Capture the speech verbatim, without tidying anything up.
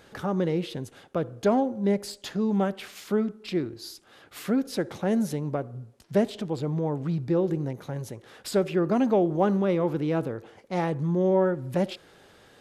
combinations, but don't mix too much fruit juice. Fruits are cleansing, but vegetables are more rebuilding than cleansing. So if you're going to go one way over the other, add more vegetables.